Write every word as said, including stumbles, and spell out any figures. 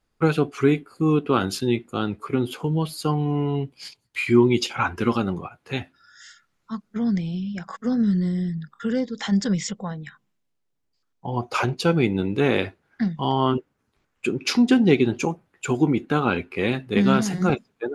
그래서 브레이크도 안 쓰니까 그런 소모성 비용이 잘 안 들어가는 것 같아. 아, 그러네. 야, 그러면은, 그래도 단점이 있을 거 아니야. 어, 단점이 있는데, 응, 어, 좀 충전 얘기는 좀, 조금 이따가 할게. 응, 내가 응, 생각했을 때는